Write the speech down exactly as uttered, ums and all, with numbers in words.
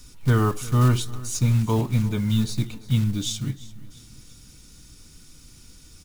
her first single in the music industry.